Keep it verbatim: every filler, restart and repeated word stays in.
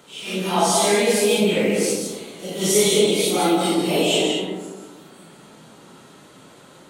She can cause serious injuries. The physician is wrong to the patient.